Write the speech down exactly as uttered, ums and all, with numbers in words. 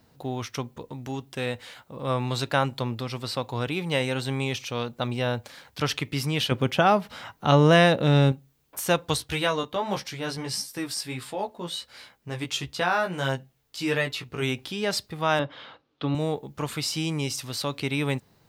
щоб бути музикантом дуже високого рівня. Я розумію, що там я трошки пізніше почав, але це посприяло тому, що я змістив свій фокус на відчуття, на ті речі, про які я співаю, тому професійність, високий рівень